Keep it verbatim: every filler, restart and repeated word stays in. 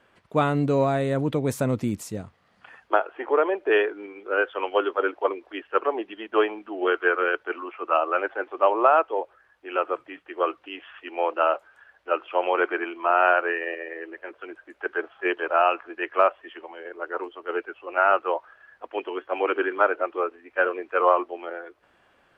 quando hai avuto questa notizia? Ma sicuramente, adesso non voglio fare il qualunquista, però mi divido in due per, per Lucio Dalla, nel senso, da un lato il lato artistico altissimo, da, dal suo amore per il mare, le canzoni scritte per sé, per altri, dei classici come la Caruso che avete suonato, appunto questo amore per il mare tanto da dedicare un intero album